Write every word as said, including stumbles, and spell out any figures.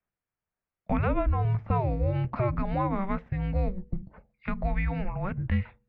Olaba n'omusawo ow'omukaaga mu abo abasinga obukugu yagobye omulwadde.